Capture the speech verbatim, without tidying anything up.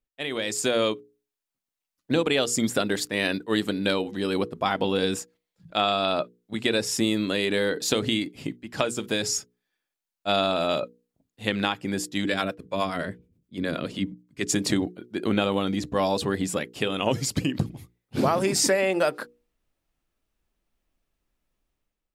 Anyway, so nobody else seems to understand or even know really what the Bible is. Uh, we get a scene later. So he, he because of this, uh, him knocking this dude out at the bar, you know, he gets into another one of these brawls where he's like killing all these people. While he's saying a...